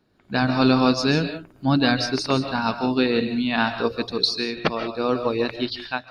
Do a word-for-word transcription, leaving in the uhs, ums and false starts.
در حال حاضر ما در سه سال تحقق علمی اهداف توسعه پایدار باید یک خط